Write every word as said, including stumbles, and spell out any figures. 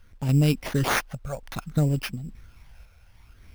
I make this abrupt acknowledgement.